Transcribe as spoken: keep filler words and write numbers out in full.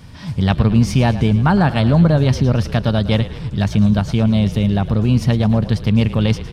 En la provincia de Málaga, el hombre había sido rescatado ayer en las inundaciones en la provincia y ha muerto este miércoles